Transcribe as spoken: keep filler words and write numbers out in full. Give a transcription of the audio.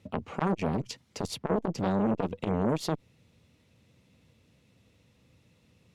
a project to spur the development of immersive